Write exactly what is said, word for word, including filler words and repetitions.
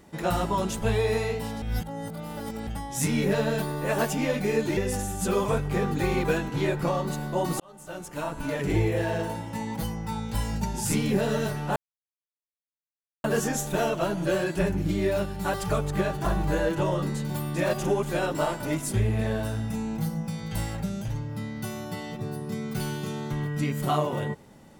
Grabon spricht, siehe, er hat hier gewiss, zurück im Leben, ihr kommt umsonst ans Grab hierher. Siehe, alles ist verwandelt, denn hier hat Gott gehandelt und der Tod vermag nichts mehr. Die Frauen